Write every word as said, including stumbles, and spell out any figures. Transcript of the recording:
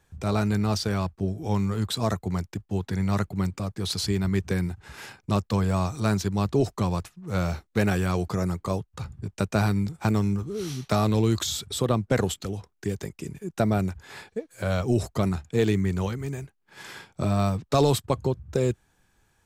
Tällainen aseapu on yksi argumentti Putinin argumentaatiossa siinä, miten NATO ja länsimaat uhkaavat Venäjää Ukrainan kautta. Että tähän, hän on, tämä on ollut yksi sodan perustelu tietenkin, tämän uhkan eliminoiminen. Talouspakotteet